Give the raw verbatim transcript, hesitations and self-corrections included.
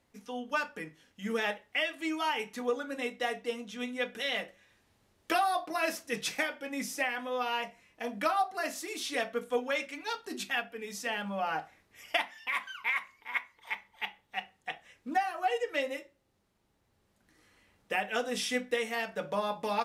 lethal weapon. You had every right to eliminate that danger in your path. God bless the Japanese samurai, and God bless Sea Shepherd for waking up the Japanese samurai. Now, wait a minute. That other ship they have, the Barbark,